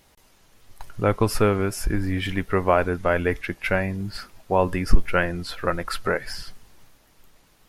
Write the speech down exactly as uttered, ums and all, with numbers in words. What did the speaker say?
Local service is usually provided by electric trains, while diesel trains run express.